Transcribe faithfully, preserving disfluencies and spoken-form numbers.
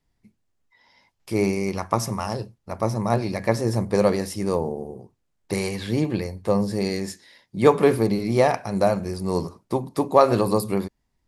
que la pasa mal, la pasa mal y la cárcel de San Pedro había sido terrible, entonces yo preferiría andar desnudo. ¿Tú, tú cuál de los dos prefieres?